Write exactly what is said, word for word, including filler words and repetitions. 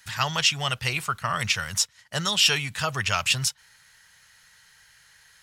how much you want to pay for car insurance, and they'll show you coverage options